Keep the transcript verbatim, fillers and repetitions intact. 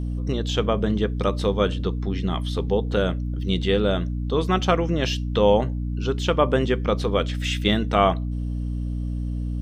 Nie trzeba będzie pracować do późna w sobotę, w niedzielę. To oznacza również to, że trzeba będzie pracować w święta,